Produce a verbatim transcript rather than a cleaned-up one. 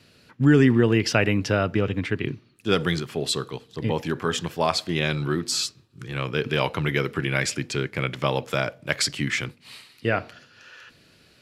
really, really exciting to be able to contribute. That brings it full circle. So both your personal philosophy and Roots, you know, they, they all come together pretty nicely to kind of develop that execution. Yeah.